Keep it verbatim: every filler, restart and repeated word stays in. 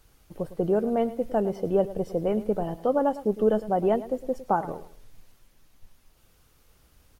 Posteriormente establecería el precedente para todas las futuras variantes de Sparrow.